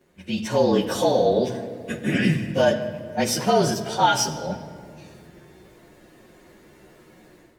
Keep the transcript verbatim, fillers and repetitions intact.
be totally cold, but I suppose it's possible.